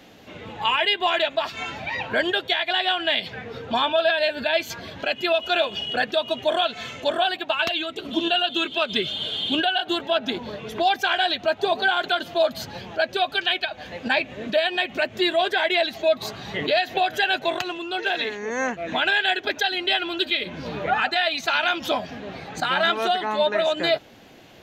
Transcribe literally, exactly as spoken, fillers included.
ఆడి body అబ్బా రెండు కేకలాగా ఉన్నాయి, మామూలుగా లేదు గైస్. ప్రతి ఒక్కరు ప్రతి ఒక్క కుర్రోలు కుర్రోళ్ళకి బాగా యూత్ గుండెల్లో దూరిపోద్ది గుండెల్లో దూరిపోద్ది స్పోర్ట్స్ ఆడాలి. ప్రతి ఒక్కరు ఆడతాడు స్పోర్ట్స్, ప్రతి ఒక్కరు night night day and night ప్రతిరోజు ఆడియాలి స్పోర్ట్స్. ఏ స్పోర్ట్స్ అయినా కుర్రోళ్ళు ముందుండాలి, మనమే నడిపించాలి ఇండియాని ముందుకి. అదే ఈ సారాంశం సారాంశం సూపర్ ఉంది.